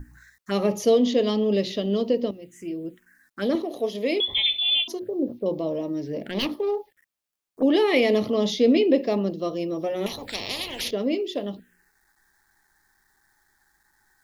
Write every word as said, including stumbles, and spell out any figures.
הרצון שלנו לשנות את המציאות, אנחנו חושבים לעשות במכתוב בעולם הזה. אנחנו, אולי אנחנו אשמים בכמה דברים, אבל אנחנו כאלה אשמים שאנחנו